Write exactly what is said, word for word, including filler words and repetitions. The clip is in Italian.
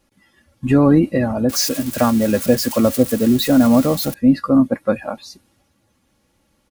Joey e Alex, entrambi alle prese con la propria delusione amorosa, finiscono per baciarsi.